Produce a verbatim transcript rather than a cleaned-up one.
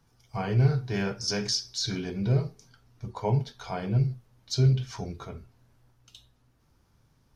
Einer der sechs Zylinder bekommt keinen Zündfunken.